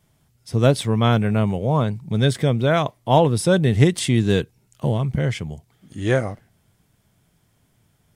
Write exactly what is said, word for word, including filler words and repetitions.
So that's reminder number one. When this comes out, all of a sudden it hits you that, oh, I'm perishable. Yeah.